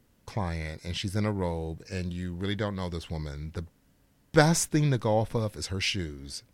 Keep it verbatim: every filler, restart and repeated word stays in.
client and she's in a robe and you really don't know this woman, the best thing to go off of is her shoes.